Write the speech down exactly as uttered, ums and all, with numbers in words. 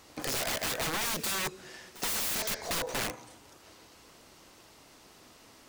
Because I, I really do, this is such a core point.